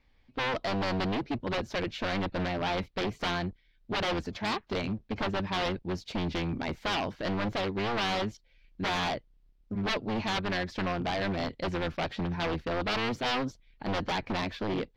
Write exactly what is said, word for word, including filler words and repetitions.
people, and then the new people that started showing up in my life based on what I was attracting because of how I was changing myself. And once I realized that what we have in our external environment is a reflection of how we feel about ourselves, and that that can actually